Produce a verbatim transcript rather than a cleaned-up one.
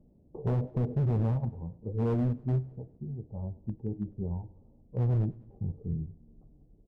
Trois statues de marbre, réalisées chacune par un sculpteur différent, ornent son sommet.